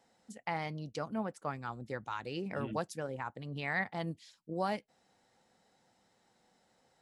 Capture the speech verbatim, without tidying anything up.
and you don't know what's going on with your body or mm-hmm. what's really happening here and what